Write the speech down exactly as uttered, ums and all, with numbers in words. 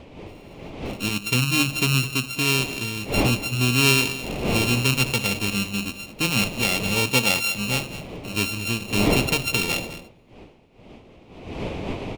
E, kendi ülkemizdeki e, kültürleri yerinde ne kadar deneyimledik, değil mi? Yani orada da aslında gözümüzün önünde çok şey var.